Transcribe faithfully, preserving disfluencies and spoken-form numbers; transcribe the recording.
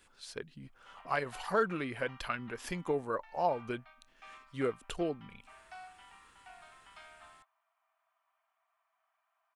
said he. "I have hardly had time to think over all that you have told me."